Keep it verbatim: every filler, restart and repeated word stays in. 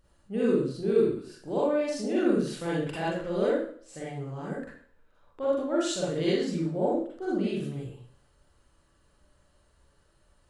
News, news, glorious news, friend Caterpillar, sang the Lark. But the worst of it is you won't believe me.